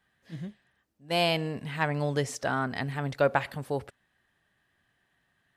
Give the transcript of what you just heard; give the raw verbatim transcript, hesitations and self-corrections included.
Mm-hmm. Then having all this done and having to go back and forth